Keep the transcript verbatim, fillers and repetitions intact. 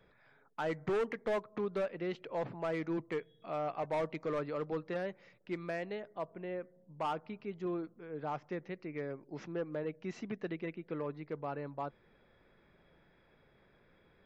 I don't talk to the rest of my route uh, about ecology। और बोलते हैं कि मैंने अपने बाकी के जो रास्ते थे, ठीक है, उसमें मैंने किसी भी तरीके की इकोलॉजी के बारे में बात